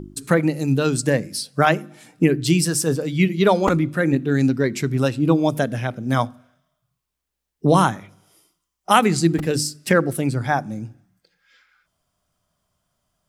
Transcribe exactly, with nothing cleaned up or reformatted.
was pregnant in those days, right? You know, Jesus says, you, you don't want to be pregnant during the Great Tribulation. You don't want that to happen. Now, why? Obviously, because terrible things are happening.